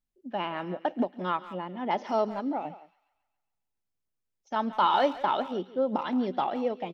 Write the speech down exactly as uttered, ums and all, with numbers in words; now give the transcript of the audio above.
và một ít bột ngọt là nó đã thơm lắm rồi. Xong tỏi, tỏi thì cứ bỏ nhiều tỏi vô càng